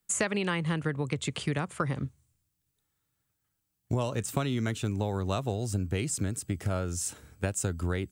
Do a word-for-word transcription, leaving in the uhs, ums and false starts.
seventy-nine hundred will get you queued up for him. Well, it's funny you mentioned lower levels and basements because that's a great